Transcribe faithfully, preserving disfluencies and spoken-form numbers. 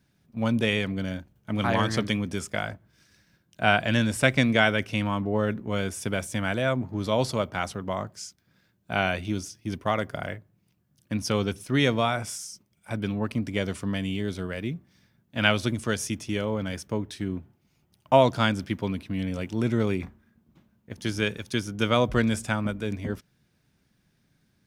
one day I'm gonna I'm gonna Hire launch him. something with this guy. Uh, and then the second guy that came on board was Sébastien Malherbe, who's also at Passwordbox. Uh, he was he's a product guy, and so the three of us had been working together for many years already. And I was looking for a C T O, and I spoke to all kinds of people in the community. Like literally, if there's a if there's a developer in this town that didn't hear